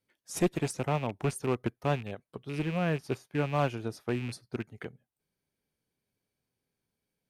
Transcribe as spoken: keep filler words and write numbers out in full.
Сеть ресторанов быстрого питания подозревается в шпионаже за своими сотрудниками.